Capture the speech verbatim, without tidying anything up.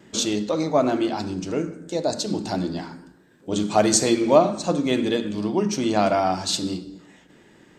것이 떡에 관함이 아닌 줄을 깨닫지 못하느냐. 오직 바리새인과 사두개인들의 누룩을 주의하라 하시니